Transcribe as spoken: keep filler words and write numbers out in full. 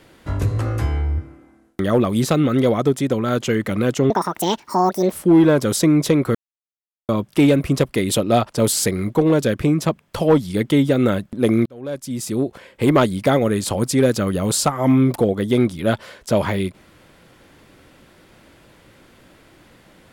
有留意新聞嘅話都知道咧，最近咧中國學者賀建奎咧就聲稱佢個基因編輯技術啦，就成功咧就係編輯胎兒嘅基因啊，令到咧至少起碼而家我哋所知咧就有三個嘅嬰兒咧就係、是。